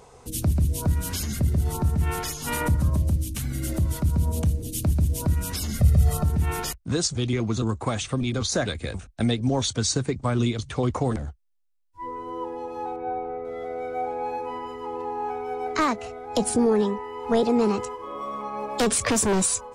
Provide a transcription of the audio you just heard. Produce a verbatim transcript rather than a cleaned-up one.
This video was a request from Edo Sedikev, and made more specific by Leah's Toy Corner. Ugh, it's morning. Wait a minute. It's Christmas.